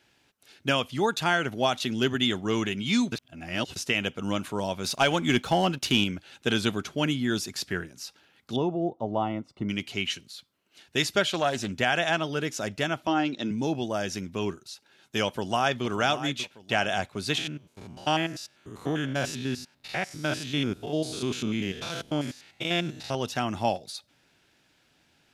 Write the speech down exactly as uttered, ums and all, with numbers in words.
Now, if you're tired of watching liberty erode and you and I stand up and run for office, I want you to call on a team that has over twenty years experience. Global Alliance Communications. They specialize in data analytics, identifying and mobilizing voters. They offer live voter outreach, data acquisition, compliance, recorded messages, text messaging with full social media touchpoints, and teletown halls.